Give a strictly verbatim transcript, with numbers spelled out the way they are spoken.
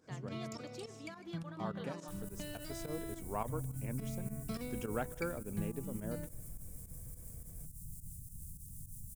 Our guest for this episode is Robert Anderson, the director of the Native American